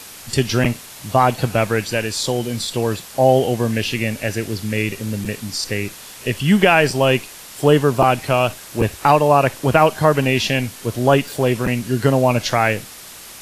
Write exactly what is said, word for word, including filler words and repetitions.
to drink vodka beverage that is sold in stores all over Michigan as it was made in the Mitten State. If you guys like flavored vodka without a lot of without carbonation, with light flavoring, you're going to want to try it.